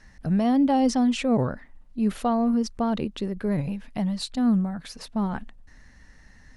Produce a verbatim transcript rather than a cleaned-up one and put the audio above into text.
A man dies on shore. You follow his body to the grave, and a stone marks the spot.